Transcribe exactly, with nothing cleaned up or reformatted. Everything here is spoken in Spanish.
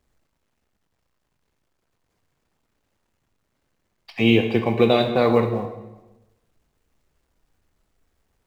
Sí, estoy completamente de acuerdo.